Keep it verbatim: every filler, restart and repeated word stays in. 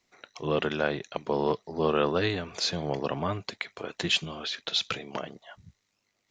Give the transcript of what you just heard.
Лорелей або Лорелея - символ романтики, поетичного світосприймання